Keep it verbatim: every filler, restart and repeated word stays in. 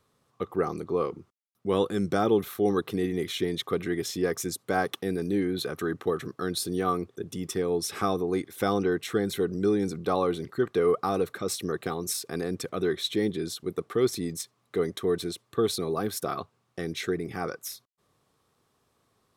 around the globe. Well, embattled former Canadian exchange Quadriga C X is back in the news after a report from Ernst and Young that details how the late founder transferred millions of dollars in crypto out of customer accounts and into other exchanges, with the proceeds going towards his personal lifestyle and trading habits.